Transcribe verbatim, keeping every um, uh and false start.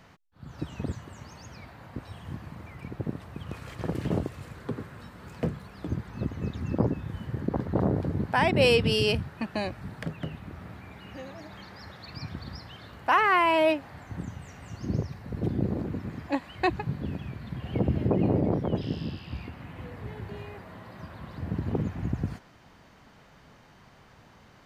Bye, baby. Bye.